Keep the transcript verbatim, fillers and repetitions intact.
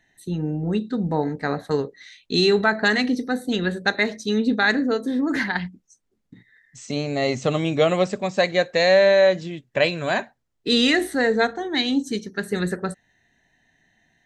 Sim, muito bom que ela falou. E o bacana é que, tipo assim, você tá pertinho de vários outros lugares. Sim, né? E se eu não me engano, você consegue ir até de trem, não é? Isso, exatamente. Tipo assim, você